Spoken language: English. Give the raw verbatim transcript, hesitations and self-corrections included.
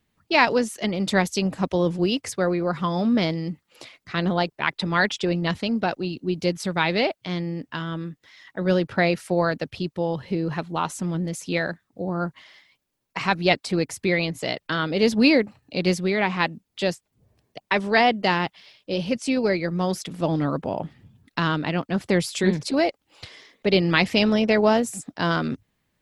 Yeah, it was an interesting couple of weeks where we were home and kind of like back to March doing nothing, but we we did survive it. And um, I really pray for the people who have lost someone this year or have yet to experience it. Um, it is weird. It is weird. I had just, I've read that it hits you where you're most vulnerable. Um, I don't know if there's truth mm. to it, but in my family there was. Um,